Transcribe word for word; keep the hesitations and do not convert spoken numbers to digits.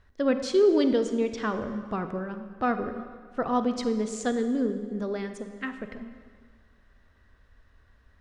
There were two windows in your tower, Barbara, Barbara, for all between the sun and moon in the lands of Africa.